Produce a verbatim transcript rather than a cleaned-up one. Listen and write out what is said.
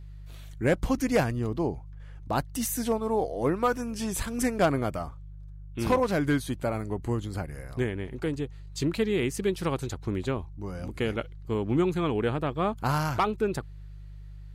래퍼들이 아니어도 마티스전으로 얼마든지 상생 가능하다. 음. 서로 잘 될 수 있다라는 걸 보여준 사례예요. 네네. 그러니까 이제 짐 캐리의 에이스 벤츄라 같은 작품이죠. 뭐예요? 이렇게 네. 그 무명생활 오래 하다가 아. 빵 뜬 작.